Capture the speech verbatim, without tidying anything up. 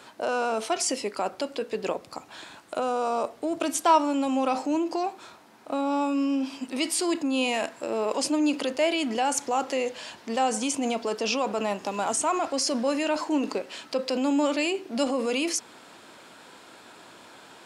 фальсифікат, тобто підробка. У представленому рахунку відсутні основні критерії для сплати, для здійснення платежу абонентами, а саме особові рахунки, тобто номери договорів.